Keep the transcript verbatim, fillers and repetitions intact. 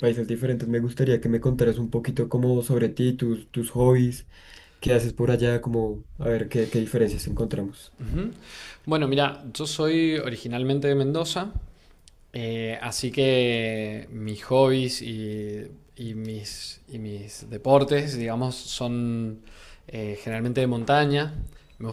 países diferentes. Me gustaría que me contaras un poquito como sobre ti, tus, tus hobbies, qué haces por allá, como a ver qué, qué diferencias encontramos. Ujú. Bueno, mira, yo soy originalmente de Mendoza, eh, así que mis hobbies y, y mis, y mis deportes, digamos, son eh, generalmente de montaña. Me,